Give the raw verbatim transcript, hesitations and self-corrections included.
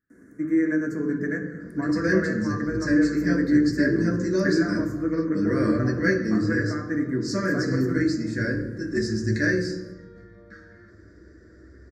എന്ന ചോദ്യത്തിന് മറുപടി എല്ലാ വസ്തുതകളും കാത്തിരിക്കും.